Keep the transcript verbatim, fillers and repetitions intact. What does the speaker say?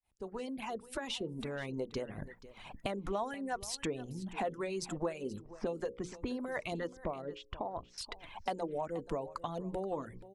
The wind had freshened during the dinner, and blowing upstream had raised waves so that the steamer and its barge tossed, and the water broke on board.